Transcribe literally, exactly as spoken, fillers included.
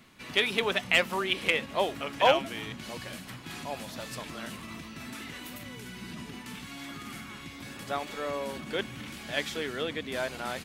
Getting hit with every hit. Oh, of down B. Oh. Okay. Almost had something there. Down throw. Good. Actually, really good D I deny.